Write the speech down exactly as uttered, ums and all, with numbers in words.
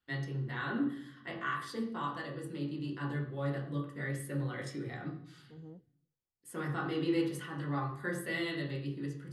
Menting them, I actually thought that it was maybe the other boy that looked very similar to him. Mhm. So I thought maybe they just had the wrong person and maybe he was